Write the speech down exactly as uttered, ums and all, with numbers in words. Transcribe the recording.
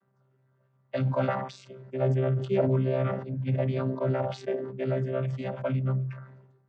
El colapse de la jerarquia booleana implicaría un colapse de la jerarquía polinómica.